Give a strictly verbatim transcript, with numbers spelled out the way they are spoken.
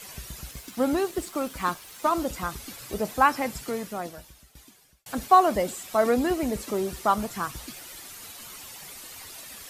Remove the screw cap from the tap with a flathead screwdriver and follow this by removing the screw from the tap.